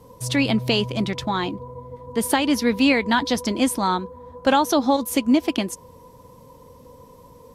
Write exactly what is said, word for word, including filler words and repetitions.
history and faith intertwine. The site is revered not just in Islam, but also holds significance